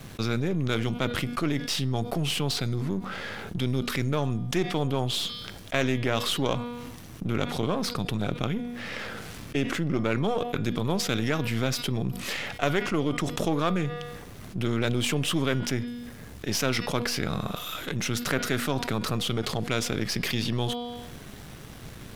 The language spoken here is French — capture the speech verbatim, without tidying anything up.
années, nous n'avions pas pris collectivement conscience à nouveau de notre énorme dépendance à l'égard soit de la province, quand on est à Paris, et plus globalement, dépendance à l'égard du vaste monde. Avec le retour programmé de la notion de souveraineté. Et ça, je crois que c'est un, une chose très très forte qui est en train de se mettre en place avec ces crises immenses